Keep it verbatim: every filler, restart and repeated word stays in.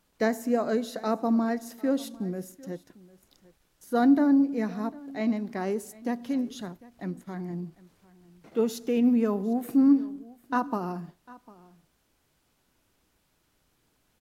dass ihr euch abermals fürchten müsstet, sondern ihr habt einen Geist der Kindschaft empfangen, durch den wir rufen, Abba,